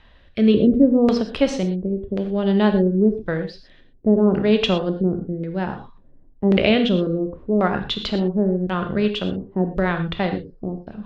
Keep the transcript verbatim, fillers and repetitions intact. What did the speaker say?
In the intervals of kissing, they told one another in whispers that Aunt Rachel was not very well, and Angela woke Flora to tell her that Aunt Rachel had brown titis also.